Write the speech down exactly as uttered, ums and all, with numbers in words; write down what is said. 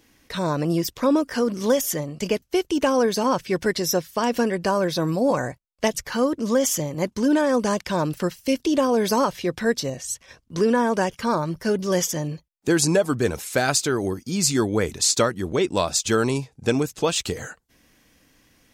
com and use promo code LISTEN to get fifty dollars off your purchase of five hundred dollars or more. That's code LISTEN at Blue Nile dot com for fifty dollars off your purchase. Blue Nile dot com, code LISTEN. There's never been a faster or easier way to start your weight loss journey than with PlushCare.